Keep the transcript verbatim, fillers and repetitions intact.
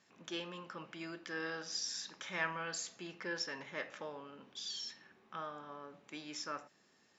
gaming computers, cameras, speakers, and headphones. Uh, these are